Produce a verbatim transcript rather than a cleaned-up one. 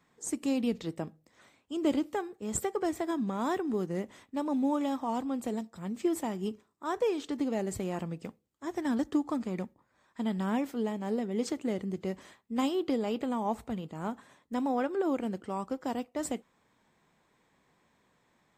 Circadian rhythm. இந்த ரித்தம் எசக பெசக மாறும்போது நம்ம மூளை ஹார்மோன்ஸ் எல்லாம் கன்ஃபியூஸ் ஆகி அதை இஷ்டத்துக்கு வேலை செய்ய ஆரம்பிக்கும். அதனால தூக்கம் கேடும். ஆனால் நாள் ஃபுல்லாக நல்ல வெளிச்சத்தில் இருந்துட்டு நைட்டு லைட்டெல்லாம் ஆஃப் பண்ணிட்டா நம்ம உடம்புல ஓடுற அந்த கிளாக்கு கரெக்டாக செட்